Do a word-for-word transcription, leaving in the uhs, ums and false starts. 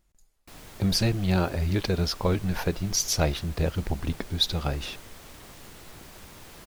Im selben Jahr erhielt er das Goldene Verdienstzeichen der Republik Österreich.